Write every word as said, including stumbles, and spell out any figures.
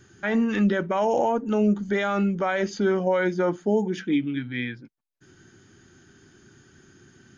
Allein in der Bauordnung wären weiße Häuser vorgeschrieben gewesen.